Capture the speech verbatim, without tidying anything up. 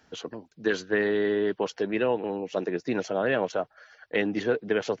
eso, ¿no? Desde, pues te miro Santa Cristina, San Adrián, o sea, en diversos